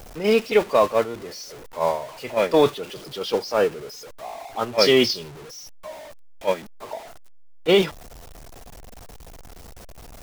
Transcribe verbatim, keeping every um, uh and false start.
免疫力上がるですとか、血糖値をちょっと上昇抑えるですとか、はい、アンチエイジングですとか、はい。栄養